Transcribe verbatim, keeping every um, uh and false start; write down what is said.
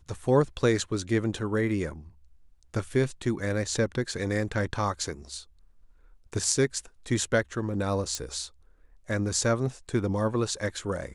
The fourth place was given to radium, the fifth to antiseptics and antitoxins, the sixth to spectrum analysis, and the seventh to the marvelous X-ray.